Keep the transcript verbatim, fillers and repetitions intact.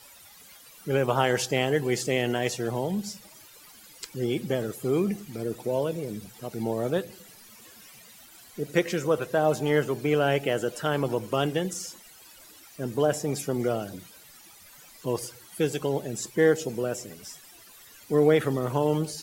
We live a higher standard. We stay in nicer homes. We eat better food, better quality, and probably more of it. It pictures what the thousand years will be like as a time of abundance and blessings from God, both physical and spiritual blessings. We're away from our homes,